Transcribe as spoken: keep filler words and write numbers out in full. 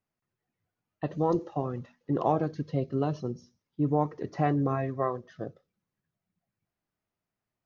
At one point, in order to take lessons, he walked a ten-mile round trip.